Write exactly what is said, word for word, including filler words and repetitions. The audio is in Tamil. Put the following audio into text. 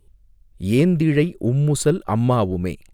ஏந்திழை உம்முசல் அம்மாவுமே